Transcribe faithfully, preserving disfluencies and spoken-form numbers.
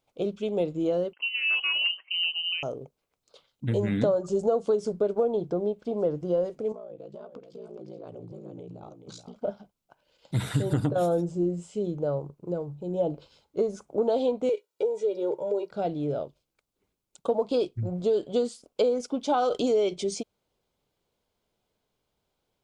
el primer día de primavera. Ujú. Entonces no fue súper bonito mi primer día de primavera ya porque me llegaron con un helado. Entonces, sí, no, no, genial. Es una gente en serio muy cálida. Como que yo, yo s- he escuchado y de hecho sí